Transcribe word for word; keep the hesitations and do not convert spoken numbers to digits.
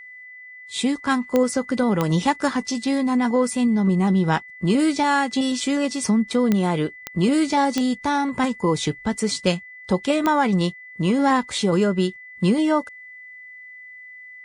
州間高速道路にひゃくはちじゅうななごうせんの南はニュージャージー州エジソン町にあるニュージャージーターンパイクを出発して時計回りにニューアーク市及びニューヨーク